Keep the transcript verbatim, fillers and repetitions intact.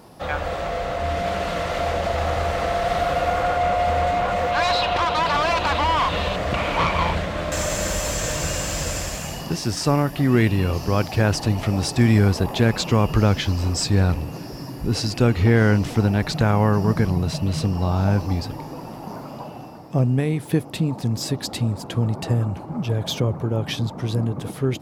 This is Sonarchy Radio, broadcasting from the studios at Jack Straw Productions in Seattle. This is Doug Hare, and for the next hour, we're going to listen to some live music. On May fifteenth and sixteenth, twenty ten, Jack Straw Productions presented the first